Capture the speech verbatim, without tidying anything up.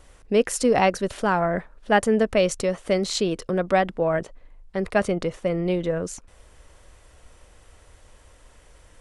Mix two eggs with flour, flatten the paste to a thin sheet on a breadboard, and cut into thin noodles.